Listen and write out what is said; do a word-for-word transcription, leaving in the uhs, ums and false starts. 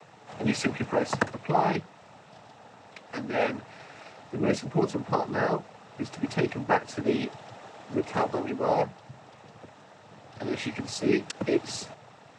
And you simply press apply. And then the most important part now is to be taken back to the vocabulary bar. And as you can see, it's